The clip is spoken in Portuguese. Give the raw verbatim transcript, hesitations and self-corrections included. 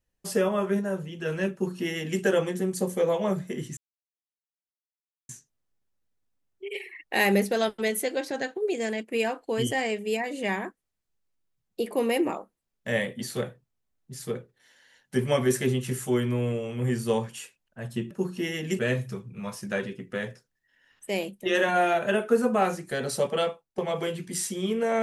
Você é uma vez na vida, né? Porque literalmente a gente só foi lá uma vez. Ah, mas pelo menos você gostou da comida, né? Pior coisa E- é viajar e comer mal. É, isso é. Isso é. Teve uma vez que a gente foi no, no resort aqui, porque ali perto, numa cidade aqui perto. E Certo. era, era coisa básica, era só pra tomar banho de piscina.